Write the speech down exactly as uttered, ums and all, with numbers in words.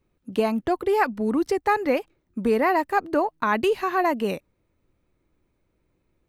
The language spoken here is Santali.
ᱜᱮᱝᱴᱚᱠ ᱨᱮᱭᱟᱜ ᱵᱩᱨᱩ ᱪᱮᱛᱟᱱ ᱨᱮ ᱵᱮᱲᱟ ᱨᱟᱠᱟᱵ ᱫᱚ ᱟᱹᱰᱤ ᱦᱟᱦᱟᱲᱟ ᱜᱮ !